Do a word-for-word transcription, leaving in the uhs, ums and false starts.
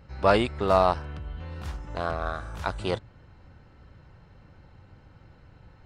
Baiklah. Nah, akhir